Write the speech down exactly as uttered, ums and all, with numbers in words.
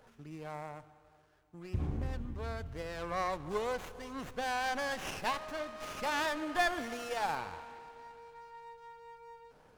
clear. Remember, there are worse things than a shattered chandelier.